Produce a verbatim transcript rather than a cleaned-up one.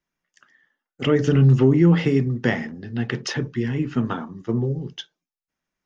Roeddwn yn fwy o hen ben nag y tybiai fy mam fy mod.